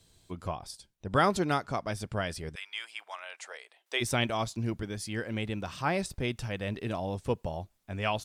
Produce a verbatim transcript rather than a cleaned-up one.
would cost. The Browns are not caught by surprise here. They knew he wanted a trade. They signed Austin Hooper this year and made him the highest paid tight end in all of football, and they also